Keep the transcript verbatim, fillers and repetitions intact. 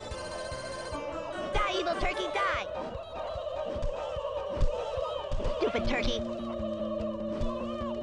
Die, evil turkey, die! Stupid turkey!